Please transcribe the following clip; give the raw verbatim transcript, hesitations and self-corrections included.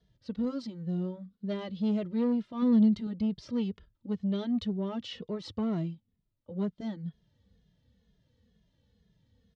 Supposing, though, that he had really fallen into a deep sleep, with none to watch or spy, what then?